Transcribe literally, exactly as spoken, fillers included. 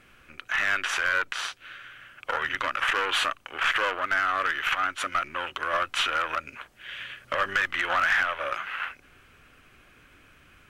handsets, or you're going to throw some, throw one out, or you find some at an old garage sale, and or maybe you want to have a